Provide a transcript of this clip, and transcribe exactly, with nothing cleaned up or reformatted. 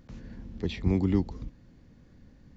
почему глюк